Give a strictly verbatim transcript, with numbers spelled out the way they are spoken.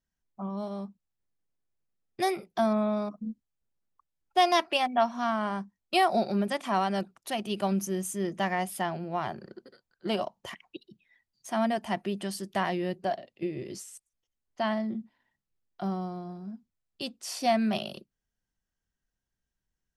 哦，那嗯、呃在那边的话，因为我我们在台湾的最低工资是大概三万六台币，三万六台币就是大约等于三呃一千美